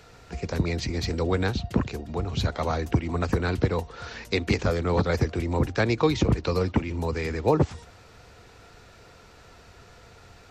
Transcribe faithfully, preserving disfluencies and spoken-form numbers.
que también siguen siendo buenas, porque bueno, se acaba el turismo nacional, pero empieza de nuevo otra vez el turismo británico y sobre todo el turismo de, de golf.